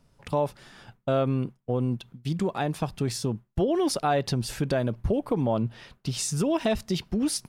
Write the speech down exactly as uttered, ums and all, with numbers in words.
drauf. Ähm, und wie du einfach durch so Bonus-Items für deine Pokémon dich so heftig boosten